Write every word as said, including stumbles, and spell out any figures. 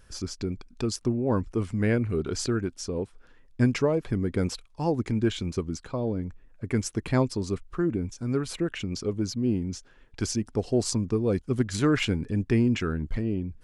insistent does the warmth of manhood assert itself, and drive him against all the conditions of his calling, against the counsels of prudence and the restrictions of his means, to seek the wholesome delight of exertion in danger and pain,